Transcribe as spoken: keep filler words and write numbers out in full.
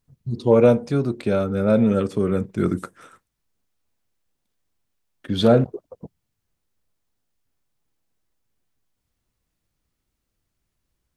Torrent diyorduk ya. Neler neler torrent diyorduk. Güzel.